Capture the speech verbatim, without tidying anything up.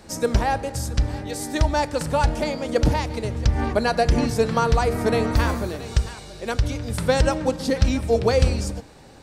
It's them habits. You're still mad because God came and you're packing it. But now that he's in my life, it ain't happening. And I'm getting fed up with your evil ways.